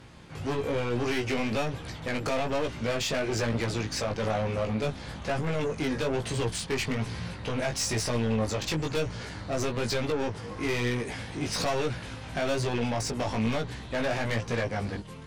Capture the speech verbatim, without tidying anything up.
Bu, e, bu regionda, yəni Qarabağ və Şərqi Zəngəzur iqtisadi rayonlarında təxminən ildə otuz otuz beş min ton ət istehsal olunacaq ki, bu da Azərbaycanda o e, ixalı əvəz olunması baxımından yəni əhəmiyyətli rəqəmdir.